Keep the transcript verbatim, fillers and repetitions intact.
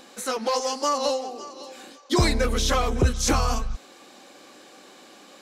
I'm all on my own. You ain't never shy with a chop.